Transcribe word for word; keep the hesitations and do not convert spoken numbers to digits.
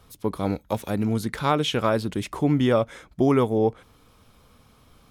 Programm auf eine musikalische Reise durch Cumbia, Bolero,